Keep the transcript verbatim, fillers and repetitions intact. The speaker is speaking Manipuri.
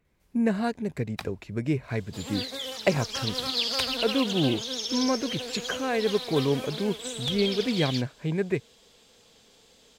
ꯅꯍꯥꯛꯅ ꯀꯔꯤ ꯇꯧꯈꯤꯕꯒꯦ ꯍꯥꯏꯕꯗꯨꯗꯤ ꯑꯩꯍꯥꯛ ꯈꯪꯗꯦ, ꯑꯗꯨꯕꯨ ꯃꯗꯨꯒꯤ ꯆꯤꯛꯈꯥꯏꯔꯕ ꯀꯣꯂꯣꯝ ꯑꯗꯨ ꯌꯦꯡꯕꯗ ꯌꯥꯝꯅ ꯍꯩꯅꯗꯦ ꯫